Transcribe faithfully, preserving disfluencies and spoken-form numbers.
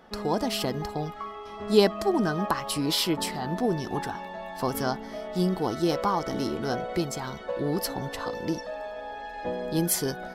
陀的神通，也不能把局势全部扭转，否则因果业报的理论便将无从成立。因此，